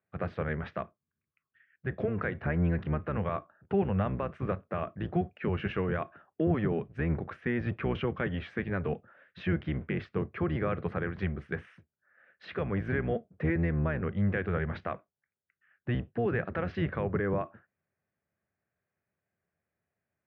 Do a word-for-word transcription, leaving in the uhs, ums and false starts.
形となりました。で、今回退任が決まったのが、党のナンバーツーだった李克強首相や汪洋全国政治協商会議主席など、習近平氏と距離があるとされる人物です。しかもいずれも定年前の引退となりました。で、一方で新しい顔ぶれは、